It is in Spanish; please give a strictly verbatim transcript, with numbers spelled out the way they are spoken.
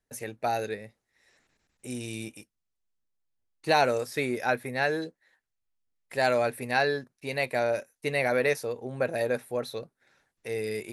hacia el padre. Y, y claro, sí, al final, claro, al final tiene que, ha- tiene que haber eso, un verdadero esfuerzo. eh,